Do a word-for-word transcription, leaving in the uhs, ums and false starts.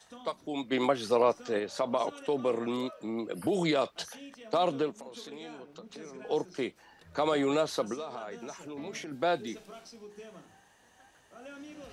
تقوم بمجزرة سبعة أكتوبر بغية طرد الفلسطينيين والتطهير الأرقي كما يناسب لها. نحن مش البادي.